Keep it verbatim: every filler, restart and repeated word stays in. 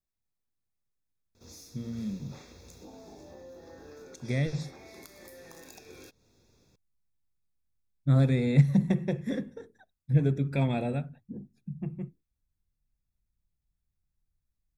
Hmm. Gas. अरे मैं तो तुक्का मारा था।